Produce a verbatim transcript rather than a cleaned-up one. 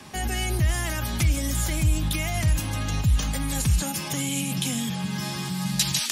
Every night I feel it sinking, and I stop thinking.